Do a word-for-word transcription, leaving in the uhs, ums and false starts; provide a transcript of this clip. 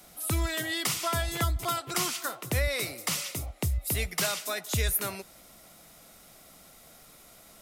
Танцуем и поем, подружка. Эй, всегда по-честному.